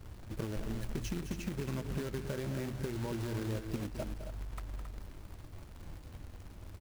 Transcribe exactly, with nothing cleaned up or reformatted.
I programmi specifici devono prioritariamente svolgere le attività